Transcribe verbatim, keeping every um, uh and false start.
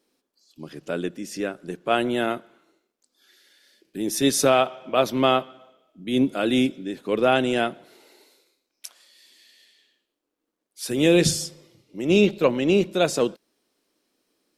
Su Majestad Leticia de España, Princesa Basma bin Ali de Jordania, señores ministros, ministras, autoridades,